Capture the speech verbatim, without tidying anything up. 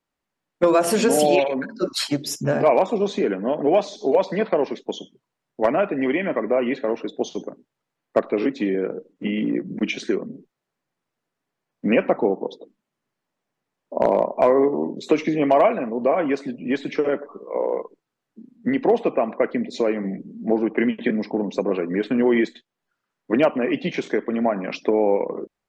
У вас уже но... съели тот чипс, да. Да, вас уже съели, но у вас, у вас нет хороших способов. Война – это не время, когда есть хорошие способы как-то жить и, и быть счастливым. Нет такого просто. А, а с точки зрения моральной, ну да, если, если человек а, не просто там по каким-то своим, может быть, примитивным шкурным соображениям, если у него есть внятное этическое понимание, что